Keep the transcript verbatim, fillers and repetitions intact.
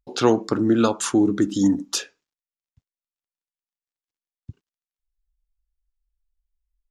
Bottroper Müllabfuhr bedient.